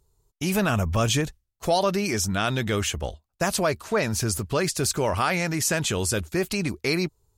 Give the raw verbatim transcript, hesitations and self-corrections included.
Even on a budget, quality is non-negotiable. That's why Quince is the place to score high-end essentials at fifty to eighty